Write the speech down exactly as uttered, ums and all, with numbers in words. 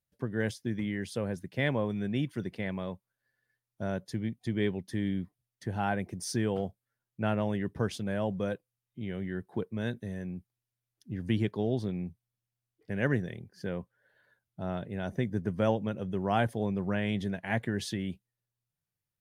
progressed through the years, so has the camo and the need for the camo uh, to be, to be able to, to hide and conceal not only your personnel, but, you know, your equipment and your vehicles and, and everything. So, uh, you know, I think the development of the rifle and the range and the accuracy